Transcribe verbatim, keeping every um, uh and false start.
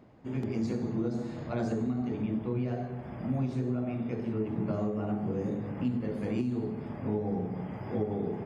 Emergencias futuras para hacer un mantenimiento vial. Muy seguramente aquí los diputados van a poder interferir o, o, o